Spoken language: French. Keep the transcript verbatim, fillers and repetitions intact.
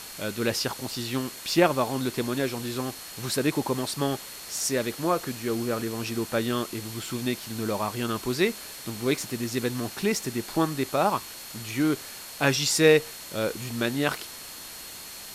euh, de la circoncision, Pierre va rendre le témoignage en disant « Vous savez qu'au commencement, c'est avec moi que Dieu a ouvert l'évangile aux païens et vous vous souvenez qu'il ne leur a rien imposé. » Donc vous voyez que c'était des événements clés, c'était des points de départ. Dieu agissait euh, d'une manière qui